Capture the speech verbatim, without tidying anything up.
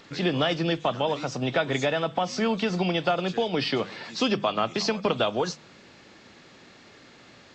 найденные в подвалах особняка Григоряна посылки с гуманитарной помощью. Судя по надписям, продовольствие